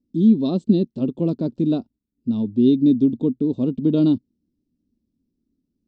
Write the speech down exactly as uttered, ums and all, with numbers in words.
ಈ ವಾಸನೆ ತಡ್ಕೊಳಕ್ಕಾಗ್ತಿಲ್ಲ. ನಾವು ಬೇಗನೆ ದುಡ್ಡು ಕೊಟ್ಟು ಹೊರಟು ಬಿಡೋಣ.